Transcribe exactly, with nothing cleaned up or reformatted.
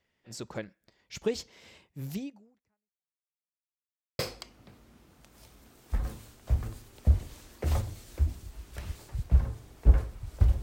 zu können. Sprich, wie gut